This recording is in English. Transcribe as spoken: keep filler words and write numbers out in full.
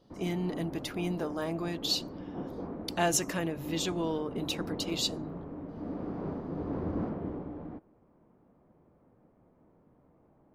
in and between the language as a kind of visual interpretation.